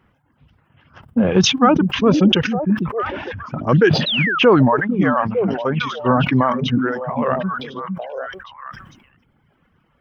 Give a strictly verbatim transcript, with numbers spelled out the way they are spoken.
It's a rather pleasant afternoon. A bit chilly morning here on the flanges of the Rocky Mountains in Greeley, Colorado.